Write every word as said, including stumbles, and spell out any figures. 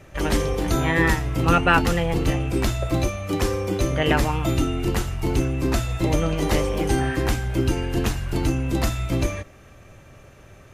Ayan, mga bago na yan guys. Dalawang puno yun guys.